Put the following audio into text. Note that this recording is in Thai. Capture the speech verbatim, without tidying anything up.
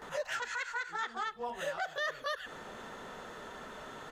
พวกแล้ว